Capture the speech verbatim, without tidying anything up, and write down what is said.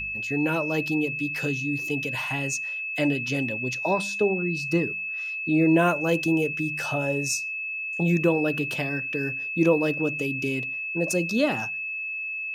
And you're not liking it because you think it has an agenda, which all stories do. You're not liking it because you don't like a character, you don't like what they did. And it's like, yeah,